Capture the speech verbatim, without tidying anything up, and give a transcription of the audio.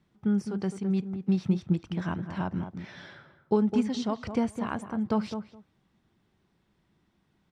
so dass sie mit, mich nicht mitgerannt haben. Und dieser Schock, der saß dann doch